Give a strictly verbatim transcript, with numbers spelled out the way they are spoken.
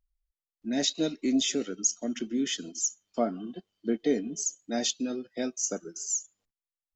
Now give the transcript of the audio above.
National Insurance Contributions Fund, Britain's national health service.